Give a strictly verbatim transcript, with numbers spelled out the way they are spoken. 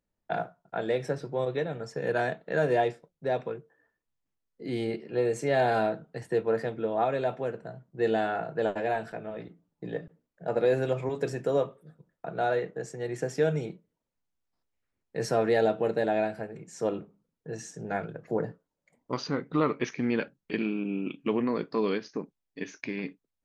a Alexa, supongo que era, no sé, era, era de iPhone, de Apple. Y le decía, este, por ejemplo, abre la puerta de la, de la granja, ¿no? Y, y le- a través de los routers y todo, hablaba de, de señalización y eso abría la puerta de la granja y solo. Es una locura. O sea, claro, es que mira, el, lo bueno de todo esto es que